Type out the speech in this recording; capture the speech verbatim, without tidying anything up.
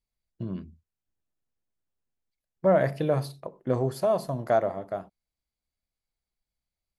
Mm. Bueno, es que los, los usados son caros acá.